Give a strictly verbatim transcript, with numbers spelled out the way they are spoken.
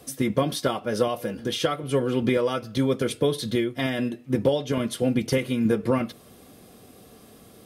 the bump stop as often. The shock absorbers will be allowed to do what they're supposed to do, and the ball joints won't be taking the brunt.